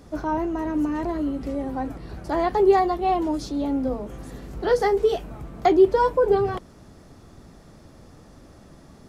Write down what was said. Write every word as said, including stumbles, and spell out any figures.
kalian marah-marah gitu ya kan, soalnya kan dia anaknya emosian tuh. Terus nanti tadi tuh aku udah